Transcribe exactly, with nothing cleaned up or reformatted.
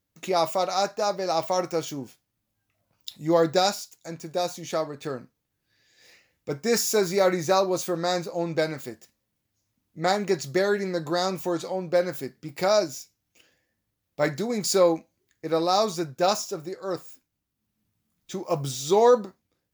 Ki afar ata vel afar tashuv. You are dust, and to dust you shall return. But this, says the Arizal, was for man's own benefit. Man gets buried in the ground for his own benefit, because by doing so, it allows the dust of the earth to absorb